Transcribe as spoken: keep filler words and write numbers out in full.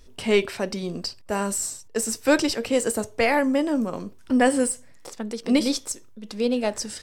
Cake verdient. Das, es ist wirklich okay, es ist das Bare Minimum. Und das ist, dass man sich mit nicht, nichts, mit weniger zufrieden